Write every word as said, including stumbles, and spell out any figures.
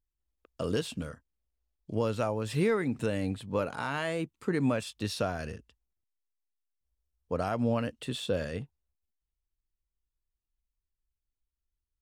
a listener was I was hearing things, but I pretty much decided what I wanted to say,